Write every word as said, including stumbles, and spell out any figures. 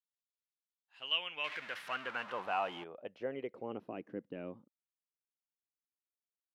Hello and welcome to Fundamental Value, a journey to quantify crypto.